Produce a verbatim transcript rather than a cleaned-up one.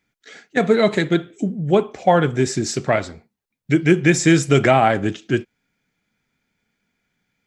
Yeah, but okay, but what part of this is surprising? Th- th- this is the guy that that